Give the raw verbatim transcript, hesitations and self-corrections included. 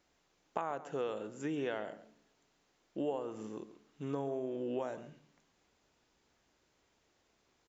But there was no one.